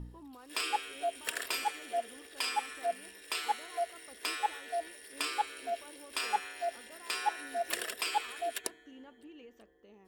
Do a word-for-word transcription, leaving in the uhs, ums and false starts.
तो मन में एक बार फेशियल जरूर कराना चाहिए। अगर आपका पच्चीस साल से ऊपर हो तो अगर आपका नीचे आप इसका क्लीनअप भी ले सकते हैं।